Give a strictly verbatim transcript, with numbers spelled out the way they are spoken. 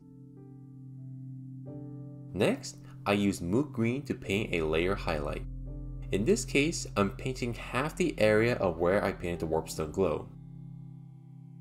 Next, I use Moot Green to paint a layer highlight. In this case, I'm painting half the area of where I painted the Warpstone Glow.